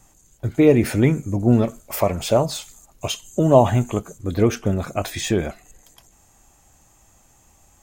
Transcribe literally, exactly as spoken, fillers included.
In pear jier ferlyn begûn er foar himsels as ûnôfhinklik bedriuwskundich adviseur.